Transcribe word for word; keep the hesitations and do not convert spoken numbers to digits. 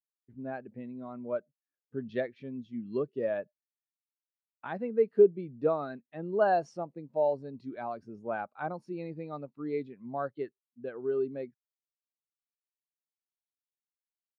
from that, depending on what projections you look at. I think they could be done unless something falls into Alex's lap. I don't see anything on the free agent market that really makes